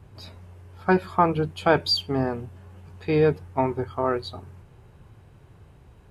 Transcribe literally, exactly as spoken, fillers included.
Five hundred tribesmen appeared on the horizon.